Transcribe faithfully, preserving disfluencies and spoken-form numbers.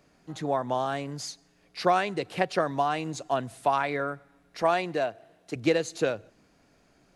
into our minds, trying to catch our minds on fire, trying to, to get us to